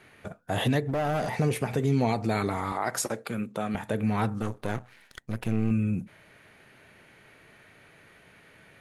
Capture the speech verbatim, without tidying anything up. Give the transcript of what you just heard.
هناك بقى احنا مش محتاجين معادلة، على عكسك انت محتاج معادلة وبتاع. لكن